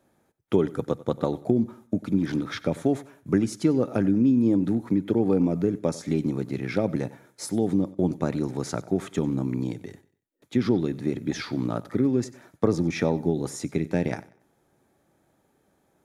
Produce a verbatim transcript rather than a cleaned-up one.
Только под потолком у книжных шкафов блестела алюминием двухметровая модель последнего дирижабля, словно он парил высоко в темном небе. Тяжелая дверь бесшумно открылась, прозвучал голос секретаря.